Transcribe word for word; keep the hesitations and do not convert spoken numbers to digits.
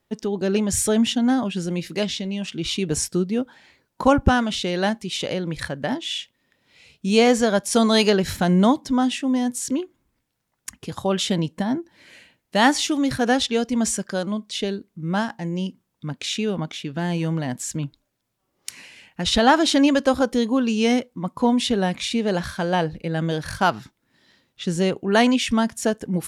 מתורגלים עשרים שנה, או שזה מפגש שני או שלישי בסטודיו, כל פעם השאלה תישאל מחדש, יהיה איזה רצון רגע לפנות משהו מעצמי, ככל שניתן, ואז שוב מחדש להיות עם הסקרנות של מה אני מקשיב או מקשיבה היום לעצמי. השלב השני בתוך התרגול יהיה מקום של להקשיב אל החלל, אל המרחב, שזה אולי נשמע קצת מופתע,